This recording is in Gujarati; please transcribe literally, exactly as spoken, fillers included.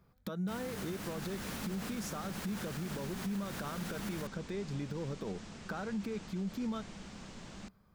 તન્નાએ એ પ્રોજેક્ટ ક્યુંકી સાસથી કભી બહુ થીમાં કામ કરતી વખતે જ લીધો હતો, કારણ કે ક્યુંકીમાં